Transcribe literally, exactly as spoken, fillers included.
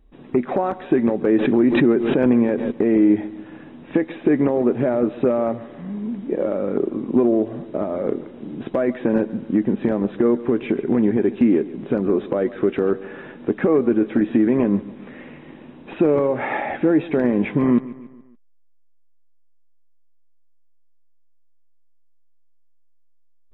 a clock signal basically to it, sending it a fixed signal that has uh, uh, little uh, spikes in it. You can see on the scope, which when you hit a key, it sends those spikes, which are the code that it's receiving. And so, very strange. Hmm.